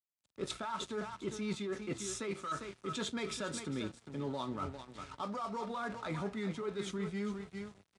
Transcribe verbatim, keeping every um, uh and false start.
It's faster, it's easier, it's safer. It just makes sense to me in the long run. I'm Rob Robillard. I hope you enjoyed this review.